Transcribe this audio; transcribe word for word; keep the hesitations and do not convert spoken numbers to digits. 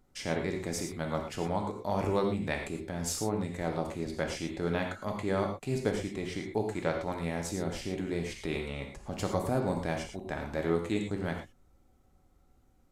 érkezik meg a csomag, arról mindenképpen szólni kell a kézbesítőnek, aki a kézbesítési okiraton jelzi a sérülés tényét. Ha csak a felbontás után derül ki, hogy meg